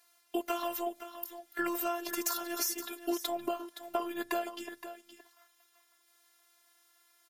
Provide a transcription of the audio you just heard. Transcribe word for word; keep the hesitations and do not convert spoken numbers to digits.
Auparavant, l'ovale était traversé de haut en bas par une dague.